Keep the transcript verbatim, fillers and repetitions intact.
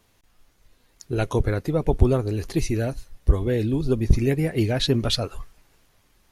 La Cooperativa Popular de Electricidad provee luz domiciliaria y gas envasado.